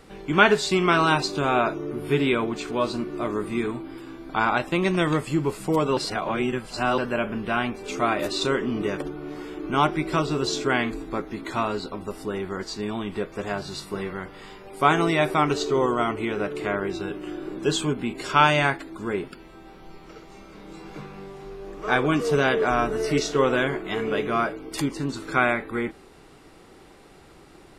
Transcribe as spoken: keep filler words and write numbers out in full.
You might have seen my last uh, video, which wasn't a review. Uh, I think in the review before this, I would have said that I've been dying to try a certain dip. Not because of the strength, but because of the flavor. It's the only dip that has this flavor. Finally, I found a store around here that carries it. This would be Kayak Grape. I went to that uh, the tea store there, and I got two tins of Kayak Grape.